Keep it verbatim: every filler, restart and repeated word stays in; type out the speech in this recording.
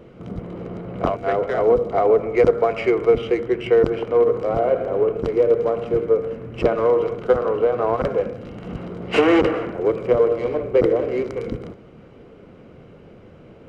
No, no, I, I, would, I wouldn't get a bunch of uh, Secret Service notified. I wouldn't get a bunch of uh, generals and colonels in on it. And I wouldn't tell a human being. You can